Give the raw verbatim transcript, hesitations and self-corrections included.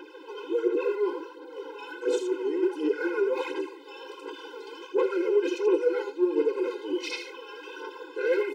يا جماعة مسؤوليتي أنا لوحدي، وأنا اللي أقول الشغل ده ناخده ولا ما ناخدوش، فاهم؟